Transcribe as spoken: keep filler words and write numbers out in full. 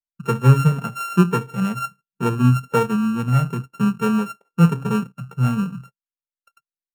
The version of Super Tennis released by the United Kingdom was critically acclaimed.